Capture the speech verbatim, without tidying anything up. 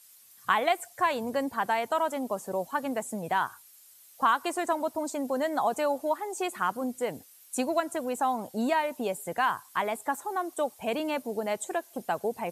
알래스카 인근 바다에 떨어진 것으로 확인됐습니다. 과학기술정보통신부는 어제 오후 한 시 사 분쯤 지구관측 위성 이알비에스가 알래스카 서남쪽 베링해 부근에 추락했다고 밝혔습니다.